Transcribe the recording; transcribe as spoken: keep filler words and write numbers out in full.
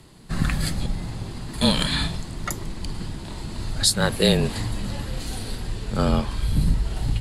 Pas natin. Oh.